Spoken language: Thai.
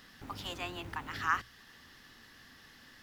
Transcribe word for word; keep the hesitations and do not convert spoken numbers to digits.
โอเคใจเย็นก่อนนะคะ